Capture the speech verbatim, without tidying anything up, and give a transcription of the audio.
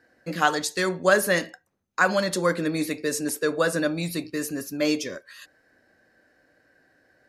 in college, there wasn't, I wanted to work in the music business. There wasn't a music business major.